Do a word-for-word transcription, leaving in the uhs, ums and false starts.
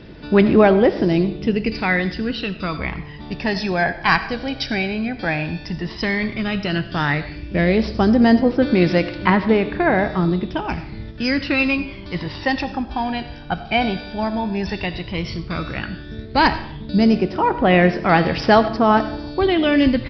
when you are listening to the Guitar Intuition program, because you are actively training your brain to discern and identify various fundamentals of music as they occur on the guitar. Ear training is a central component of any formal music education program. But many guitar players are either self-taught or they learn independently.